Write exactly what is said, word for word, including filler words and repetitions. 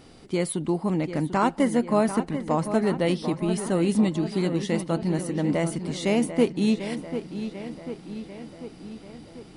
Jesu duhovne kantate za koje se pretpostavlja da ih je pisao između hiljadu šeststo sedamdeset šeste i